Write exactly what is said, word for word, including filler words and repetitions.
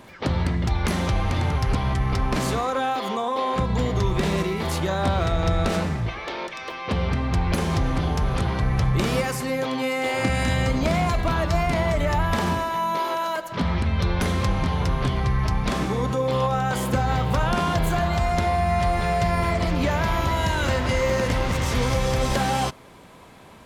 Все равно буду верить я, если мне не поверят, буду оставаться верен. Я верю в чудо.